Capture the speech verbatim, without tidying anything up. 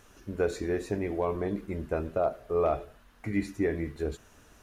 Decideixen igualment intentar la cristianització.